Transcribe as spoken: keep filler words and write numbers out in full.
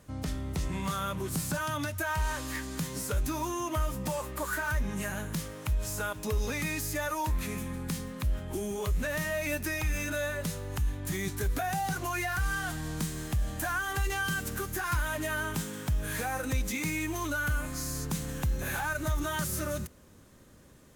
Мабуть, саме так задумав Бог кохання, заплелися руки у одне єдине. Ти тепер моя, таненятко Таня, гарний дім у нас, гарна в нас родина.